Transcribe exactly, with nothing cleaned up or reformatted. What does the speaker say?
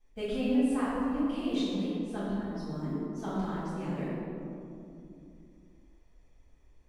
They came and sat with me occasionally, sometimes one, sometimes the other.